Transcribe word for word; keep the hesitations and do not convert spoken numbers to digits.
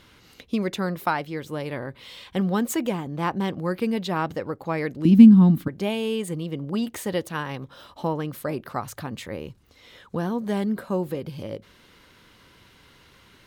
He returned five years later, and once again, that meant working a job that required leaving home for days and even weeks at a time, hauling freight cross-country. Well, then COVID hit.